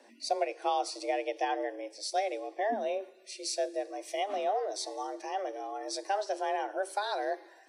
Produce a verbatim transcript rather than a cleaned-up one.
somebody called and said, you got to get down here and meet this lady. Well, apparently, she said that my family owned this a long time ago. And as it comes to find out, her father